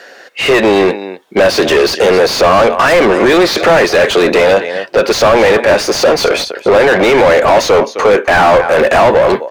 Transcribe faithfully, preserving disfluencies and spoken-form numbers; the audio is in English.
hidden messages in this song. I am really surprised, actually, Dana, that the song made it past the censors. Leonard Nimoy also put out an album